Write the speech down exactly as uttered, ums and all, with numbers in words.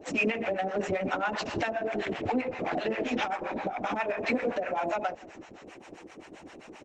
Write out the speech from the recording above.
सीने बनारस से आज तक कोई लड़की बाहर रखी दरवाजा बंद